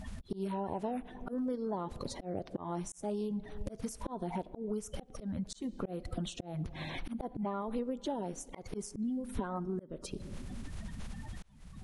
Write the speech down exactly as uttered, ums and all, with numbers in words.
He, however, only laughed at her advice, saying that his father had always kept him in too great constraint, and that now he rejoiced at his new-found liberty.